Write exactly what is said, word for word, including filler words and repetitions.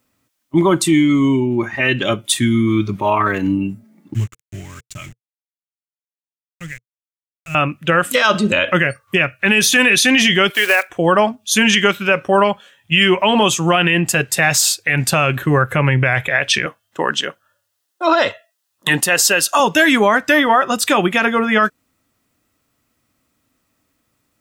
I'm going to head up to the bar and look for Tug. Okay. Um, Durf? Yeah, I'll do that. Okay, yeah. And as soon, as soon as you go through that portal, as soon as you go through that portal, you almost run into Tess and Tug, who are coming back at you, towards you. Oh, hey. And Tess says, oh, there you are. There you are. Let's go. We got to go to the arcade.